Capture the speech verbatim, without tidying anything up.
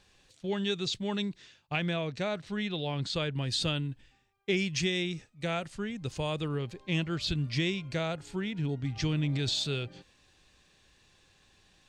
California this morning. I'm Al Gottfried alongside my son A J Gottfried, the father of Anderson J. Gottfried, who will be joining us uh,